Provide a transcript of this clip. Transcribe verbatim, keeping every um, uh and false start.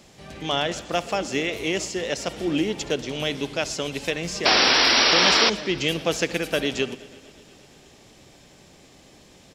Mas para fazer esse, essa política de uma educação diferenciada. Então nós estamos pedindo para a Secretaria de Educação